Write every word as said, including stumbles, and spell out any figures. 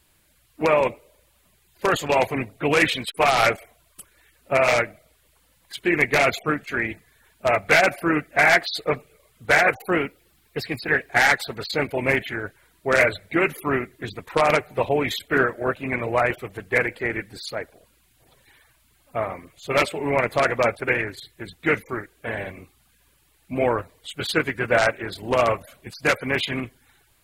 Well, first of all, from Galatians five, uh, speaking of God's fruit tree, uh, bad fruit acts of bad fruit is considered acts of a sinful nature, whereas good fruit is the product of the Holy Spirit working in the life of the dedicated disciple. Um, so that's what we want to talk about today is, is good fruit, and more specific to that is love. Its definition,